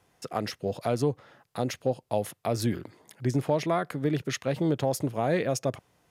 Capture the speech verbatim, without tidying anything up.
Anspruch, also Anspruch auf Asyl. Diesen Vorschlag will ich besprechen mit Thorsten Frey, erster